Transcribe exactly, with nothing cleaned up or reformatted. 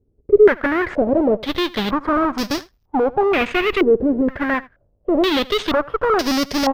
ଆପଣ ସହର ମଝିରେ ଗାଡ଼ି ଚଳାଇ ଯିବେ ମୋ ପାଇଁ ଅସହଜ ବୋଧ ହେଉଥିଲା ଏବଂ ମୋତେ ସୁରକ୍ଷିତ ଲାଗୁନଥିଲା।